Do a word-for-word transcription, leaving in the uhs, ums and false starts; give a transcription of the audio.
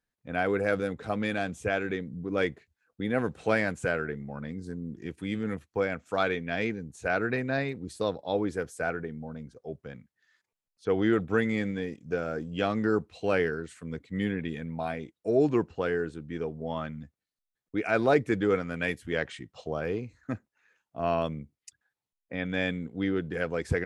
and I would have them come in on Saturday. Like, we never play on Saturday mornings, and if we even if we play on Friday night and Saturday night, we still have always have Saturday mornings open. So we would bring in the the younger players from the community, and my older players would be the one. We I like to do it on the nights we actually play, um, and then we would have like second